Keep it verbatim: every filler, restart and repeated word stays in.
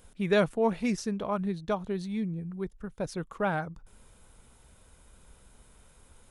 He therefore hastened on his daughter's union with Professor Crabbe.